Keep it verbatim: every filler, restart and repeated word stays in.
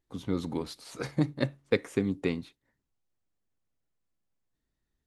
com os meus gostos. Se é que você me entende.